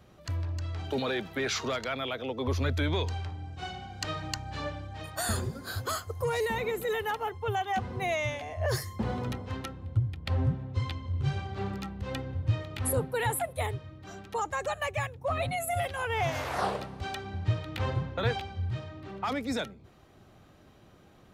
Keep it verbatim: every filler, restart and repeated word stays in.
তোমার এই বেসুরা গান এলাকা লোককে শোনাই তুইব কই লাগে গেছিলেন আমার পোলারে আপনি চুপ করে আছেন কেন কথা কর না কেন কই নিছিলেন ওরে আরে আমি কি জানি